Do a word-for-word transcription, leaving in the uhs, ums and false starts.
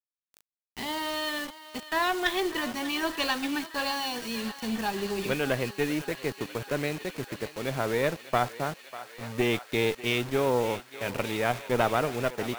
Eh, está más entretenido que la misma historia de, de Central, digo yo. Bueno, la gente dice que supuestamente que si te pones a ver pasa de que ellos en realidad grabaron una película